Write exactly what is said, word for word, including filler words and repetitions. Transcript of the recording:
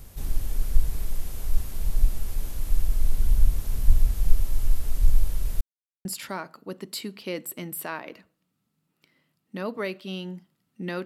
Truck with the two kids inside. No braking, no